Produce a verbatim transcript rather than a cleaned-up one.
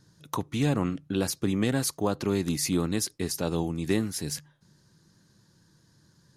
Copiaron las primeras cuatro ediciones estadounidenses.